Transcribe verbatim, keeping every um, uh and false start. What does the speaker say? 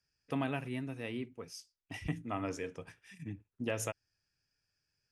toma las riendas de ahí, pues no, no es cierto. Ya sabes.